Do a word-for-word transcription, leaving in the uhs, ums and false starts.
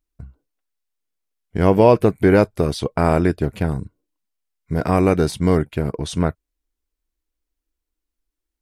Jag har valt att berätta så ärligt jag kan, med alla dess mörka och smärta.